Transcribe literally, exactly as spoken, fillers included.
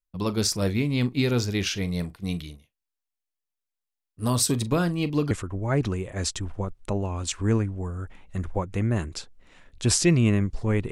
благословением и разрешением княгини. Но судьба не differed widely as to what the laws really were and what they meant. Justinian employed